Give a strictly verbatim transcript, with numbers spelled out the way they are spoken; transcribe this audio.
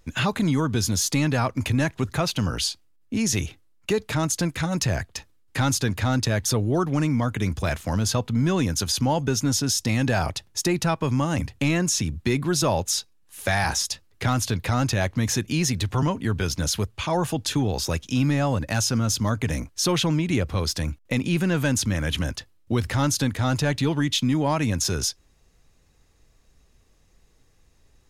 How can your business stand out and connect with customers? Easy. Get Constant Contact. Constant Contact's award-winning marketing platform has helped millions of small businesses stand out, stay top of mind, and see big results fast. Constant Contact makes it easy to promote your business with powerful tools like email and S M S marketing, social media posting, and even events management. With Constant Contact, you'll reach new audiences,